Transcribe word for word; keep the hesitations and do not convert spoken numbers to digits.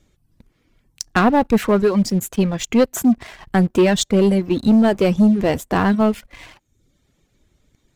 Aber bevor wir uns ins Thema stürzen, an der Stelle wie immer der Hinweis darauf,